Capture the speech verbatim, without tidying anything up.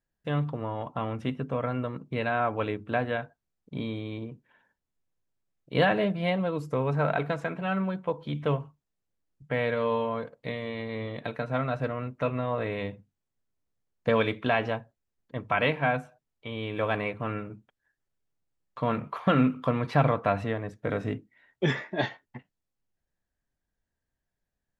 Iban como a un sitio todo random y era voley playa. Y, y dale, bien, me gustó. O sea, alcancé a entrenar muy poquito, pero eh, alcanzaron a hacer un torneo de, de voley playa en parejas y lo gané con, con, con, con muchas rotaciones, pero sí.